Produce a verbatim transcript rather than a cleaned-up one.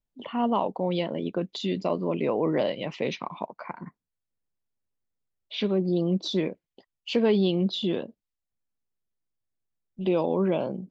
她老公演了一个剧叫做《留人》，也非常好看，是个英剧，是个英剧，《留人》